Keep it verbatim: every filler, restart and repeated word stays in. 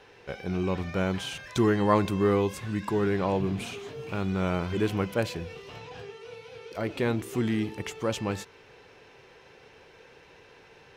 in a lot of bands, touring around the world, recording albums, and uh, it is my passion. I can't fully express myself.